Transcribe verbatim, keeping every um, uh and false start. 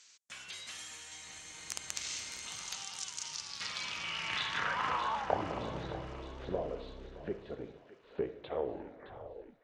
Flawless victory. Fatality.